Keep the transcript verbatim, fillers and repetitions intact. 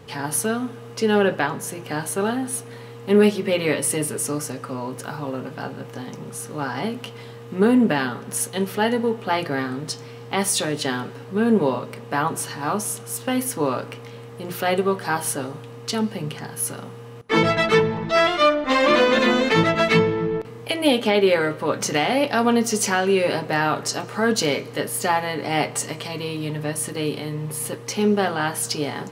castle. Do you know what a bouncy castle is? In Wikipedia it says it's also called a whole lot of other things, like moon bounce, inflatable playground, astro jump, moonwalk, bounce house, spacewalk, inflatable castle, jumping castle. In the Acadia report today, I wanted to tell you about a project that started at Acadia University in September last year.